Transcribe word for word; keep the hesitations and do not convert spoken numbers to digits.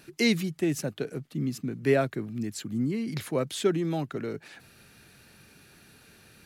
éviter cet optimisme béat que vous venez de souligner. Il faut absolument que le